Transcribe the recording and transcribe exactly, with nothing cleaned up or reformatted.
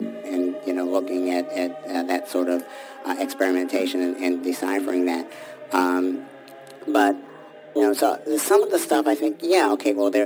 and you know, looking at, at uh, that sort of uh, experimentation and, and deciphering that. Um, but, you know, so some of the stuff I think, yeah, okay, well, there